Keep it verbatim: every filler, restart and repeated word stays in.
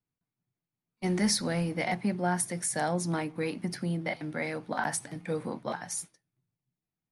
In this way, the epiblastic cells migrate between the embryoblast and trophoblast.